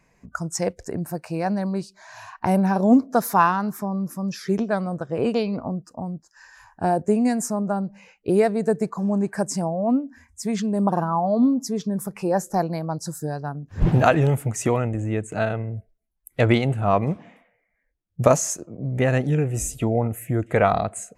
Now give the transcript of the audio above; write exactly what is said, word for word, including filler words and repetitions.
Konzept im Verkehr, nämlich ein Herunterfahren von, von Schildern und Regeln und, und äh, Dingen, sondern eher wieder die Kommunikation zwischen dem Raum, zwischen den Verkehrsteilnehmern zu fördern. In all Ihren Funktionen, die Sie jetzt ähm, erwähnt haben, was wäre Ihre Vision für Graz?